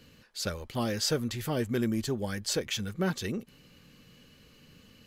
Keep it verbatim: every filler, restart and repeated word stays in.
So apply a seventy-five millimeter wide section of matting